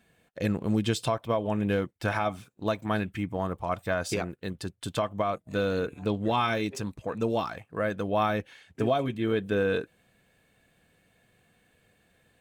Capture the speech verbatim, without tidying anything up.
And, and we just talked about wanting to to have like-minded people on the podcast yeah. and, and to, to talk about the the why it's important, the why, right? The why, the why we do it, the